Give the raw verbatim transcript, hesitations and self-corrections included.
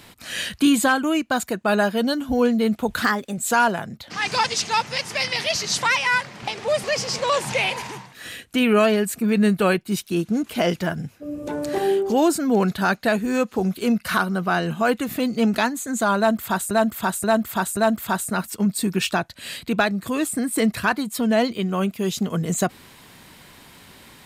Die Saarlouis-Basketballerinnen holen den Pokal ins Saarland. Mein Gott, ich glaube, jetzt werden wir richtig feiern. Es muss richtig losgehen. Die Royals gewinnen deutlich gegen Keltern. Rosenmontag, der Höhepunkt im Karneval. Heute finden im ganzen Saarland Fastland, Fastland, Fastland, Fastnachtsumzüge statt. Die beiden größten sind traditionell in Neunkirchen und in Saarbrücken.